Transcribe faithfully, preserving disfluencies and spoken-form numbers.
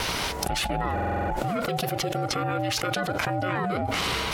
Thank you for taking the time out of your schedule to come down and